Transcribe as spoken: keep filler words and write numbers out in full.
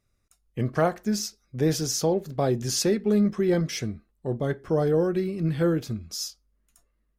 In practice, this is solved by disabling preemption or by priority inheritance.